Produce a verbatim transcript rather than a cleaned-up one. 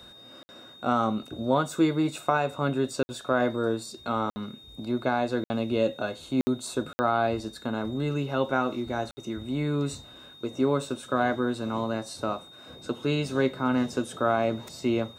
Um, once we reach five hundred subscribers, um, you guys are going to get a huge surprise. It's going to really help out you guys with your views, with your subscribers, and all that stuff. So please rate, comment, subscribe. See ya.